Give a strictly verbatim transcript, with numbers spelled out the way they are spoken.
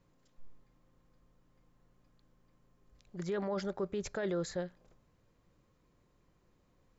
где можно купить колеса